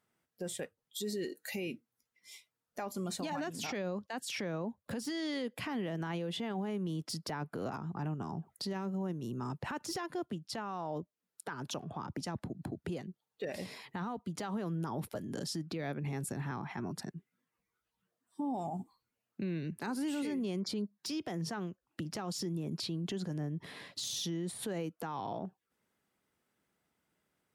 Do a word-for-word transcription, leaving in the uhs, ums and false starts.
的水就是可以到这么受欢迎。 Yeah, that's true, that's true. 可是看人啊，有些人会迷芝加哥啊 I don't know 芝加哥会迷吗？它芝加哥比较大众化，比较 普, 普遍，对，然后比较会有脑粉的是 Dear Evan Hansen 还有 Hamilton。 哦，嗯，然后这些都是年轻，基本上比较是年轻，就是可能十岁到